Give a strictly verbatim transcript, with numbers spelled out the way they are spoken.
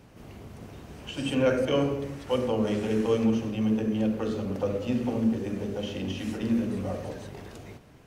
Și ce reacțion pot dove i direttori mussolini mettermi a personalità di comunicazione da scienze free del barco.